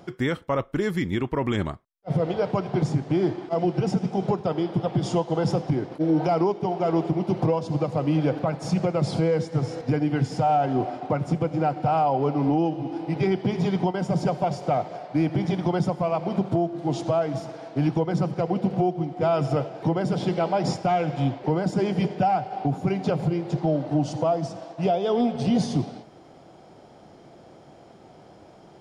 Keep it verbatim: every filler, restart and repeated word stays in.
ter para prevenir o problema. A família pode perceber a mudança de comportamento que a pessoa começa a ter. O garoto é um garoto muito próximo da família, participa das festas de aniversário, participa de Natal, Ano Novo, e de repente ele começa a se afastar. De repente ele começa a falar muito pouco com os pais, ele começa a ficar muito pouco em casa, começa a chegar mais tarde, começa a evitar o frente a frente com, com os pais, e aí é um indício